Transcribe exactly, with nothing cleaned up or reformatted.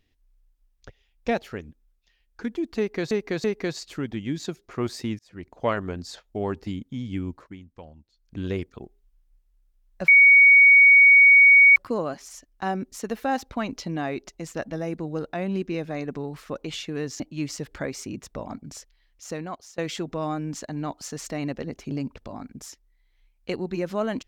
Catherine, could you take us, take us, take us through the use of proceeds requirements for the E U Green Bond label? Of course. Um, so the first point to note is that the label will only be available for issuers' use of proceeds bonds, so not social bonds and not sustainability-linked bonds. It will be a voluntary